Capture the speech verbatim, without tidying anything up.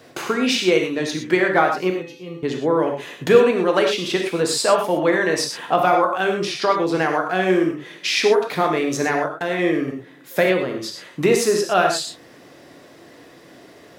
appreciating those who bear God's image in his world, building relationships with a self-awareness of our own struggles and our own shortcomings and our own failings. This is us